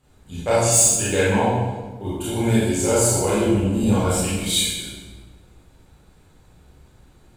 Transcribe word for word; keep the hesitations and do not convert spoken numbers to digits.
Il participe également aux tournées des As au Royaume-Uni et en Afrique du Sud.